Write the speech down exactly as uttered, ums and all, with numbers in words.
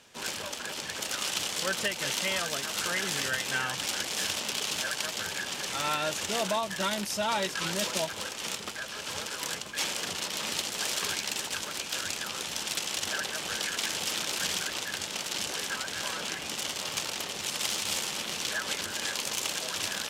We're taking hail like crazy right now. Uh, still about dime size for nickel.